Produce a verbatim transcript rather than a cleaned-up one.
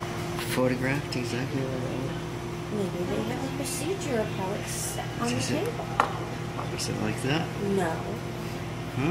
photographed exactly like that. Maybe they have a procedure of how it's set on the table. Is it like that? No.